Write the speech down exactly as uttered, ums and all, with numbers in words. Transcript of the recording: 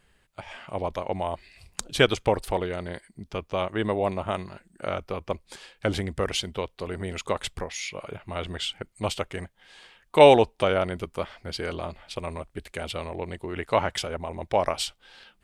avata omaa sijoitusportfolioa, niin tota, viime vuonnahan ää, tota, Helsingin pörssin tuotto oli miinus kaksi prossaa, ja mä esimerkiksi Nasdaqin kouluttaja, niin tota, ne siellä on sanonut, että pitkään se on ollut niin kuin yli kahdeksan ja maailman paras.